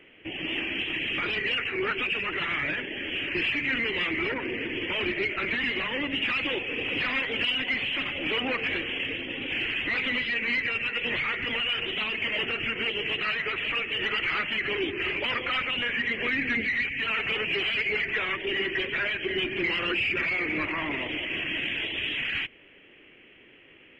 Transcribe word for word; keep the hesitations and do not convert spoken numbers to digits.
अरे यार मैं तो चमक रहा है, शिकिर में बांध लो और एक अंधेरी गांव में बिछा दो जहां उजाले की सख्त जरूरत है। मैं तुम्हें ये नहीं कहता कि तुम हाकिम खुदार की मदद से वफादारी का सर्टिफिकेट हासिल करो और काका लेसी की वही जिंदगी तैयार करो जो शिकिर के हाथों में के ऐद में तुम्हारा शहर रहा।